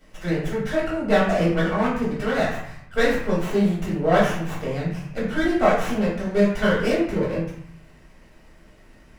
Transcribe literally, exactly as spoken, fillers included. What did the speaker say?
Streams were trickling down the apron onto the dress. Grace pulled Susie to the washing stand, and Prudy thought she meant to lift her into it.